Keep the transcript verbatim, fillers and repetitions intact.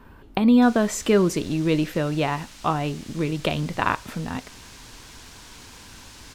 Any other skills that you really feel, yeah, I really gained that from that?